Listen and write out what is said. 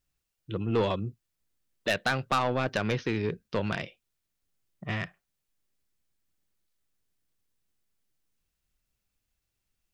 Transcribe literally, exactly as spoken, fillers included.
หลวมๆแต่ตั้งเป้าว่าจะไม่ซื้อตัวใหม่อ่ะ